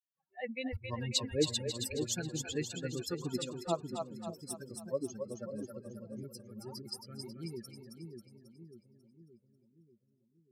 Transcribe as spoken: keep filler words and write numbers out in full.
W momencie wejścia w urzędu przejścia będą całkowicie otwarte z tego powodu, że droga do granicy po drugiej stronie nie jest